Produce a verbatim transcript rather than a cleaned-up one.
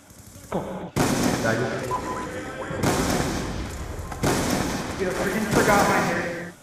Dai. Io forgot my hair.